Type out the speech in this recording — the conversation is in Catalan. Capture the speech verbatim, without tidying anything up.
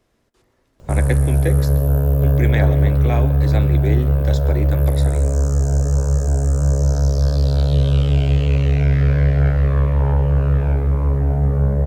En aquest context, un primer element clau és el nivell d'esperit empresarial.